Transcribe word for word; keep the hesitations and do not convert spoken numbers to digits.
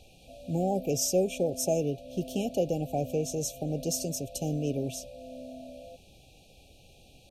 Marek is so short-sighted, he can't identify faces from a distance of ten meters.